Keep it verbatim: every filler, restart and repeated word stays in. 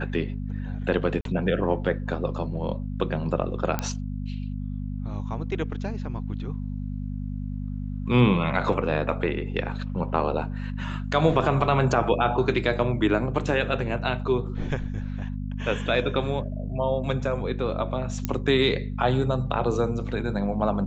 hati daripada itu nanti robek kalau kamu pegang terlalu keras. Oh, kamu tidak percaya sama aku, Jo? Hmm, aku percaya, tapi ya kamu tahu lah. Kamu bahkan pernah mencabuk aku ketika kamu bilang percayalah dengan aku. Dan setelah itu kamu mau mencabuk itu apa seperti ayunan Tarzan seperti itu yang mau malah